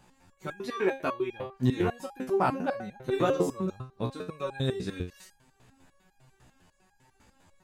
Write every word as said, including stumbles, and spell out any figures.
견제를 했다 오히려. 예. 이런 해석들이 더 많은 거 아니에요? 결과적으로. 어쨌든 간에 이제